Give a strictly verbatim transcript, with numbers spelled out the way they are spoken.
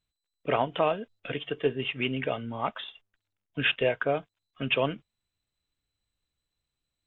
Braunthal richtete sich weniger an Marx und stärker an John